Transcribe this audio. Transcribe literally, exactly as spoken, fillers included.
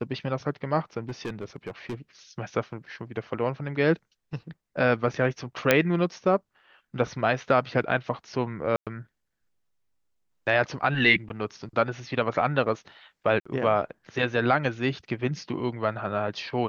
habe ich mir das halt gemacht, so ein bisschen, das habe ich auch viel, das meiste davon schon wieder verloren von dem Geld, äh, was ich eigentlich zum Traden benutzt habe. Und das meiste habe ich halt einfach zum, ähm, naja, zum Anlegen benutzt. Und dann ist es wieder was anderes, weil Ja. über sehr, sehr lange Sicht gewinnst du irgendwann halt halt schon.